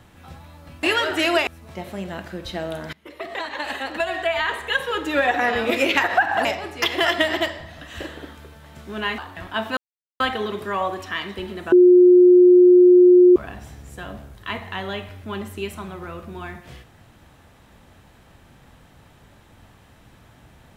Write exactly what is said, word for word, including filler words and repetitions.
We will do it. Definitely not Coachella. But if they ask us, we'll do it, honey. Yeah. Okay. We'll do it. When I, I feel like a little girl all the time thinking about for us. So I, I like want to see us on the road more.